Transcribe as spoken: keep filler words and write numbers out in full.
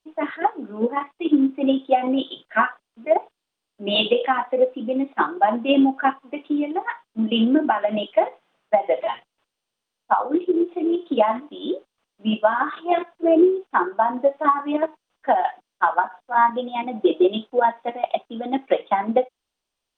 සහ ගෘහස්ත හිංසනය කියන්නේ එකක්ද? මේ දෙක අතර තිබෙන සම්බන්ධය මොකක්ද කියලා මුලින්ම බලන එක වැදගත්. පෞල් හිංසනය කියන්නේ විවාහයක් වැනි සම්බන්ධතාවයක් පවත්වාගෙන යන දෙදෙනෙකු අතර ඇතිවන ප්‍රචණ්ඩ